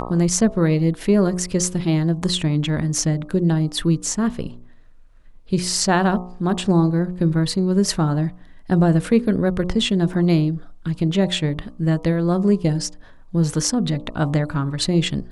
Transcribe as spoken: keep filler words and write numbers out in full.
When they separated, Felix kissed the hand of the stranger and said, "Good night, sweet Safie." He sat up much longer, conversing with his father, and by the frequent repetition of her name, I conjectured that their lovely guest was the subject of their conversation.